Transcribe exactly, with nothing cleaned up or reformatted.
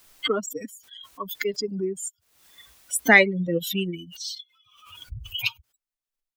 process of getting this style in the village.